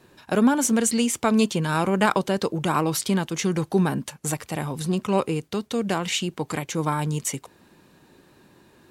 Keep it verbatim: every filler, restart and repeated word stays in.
Roman Zmrzlý z paměti národa o této události natočil dokument, ze kterého vzniklo i toto další pokračování cyklu.